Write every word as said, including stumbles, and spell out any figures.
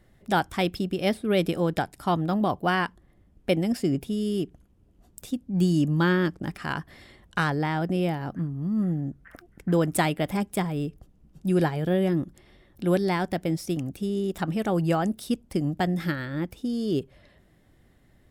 ดอท ไทย พี บี เอส เรดิโอ ดอท คอม ต้องบอกว่าเป็นหนังสือที่ที่ดีมากนะคะอ่านแล้วเนี่ยโดนใจกระแทกใจอยู่หลายเรื่องล้วนแล้วแต่เป็นสิ่งที่ทำให้เราย้อนคิดถึงปัญหาที่